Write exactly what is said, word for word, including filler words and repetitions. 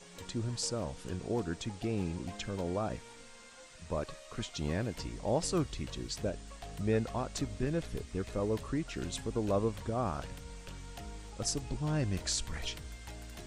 to himself in order to gain eternal life. But Christianity also teaches that men ought to benefit their fellow creatures for the love of God. A sublime expression.